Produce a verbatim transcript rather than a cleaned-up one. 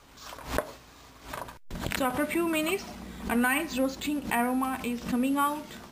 So after a few minutes, a nice roasting aroma is coming out.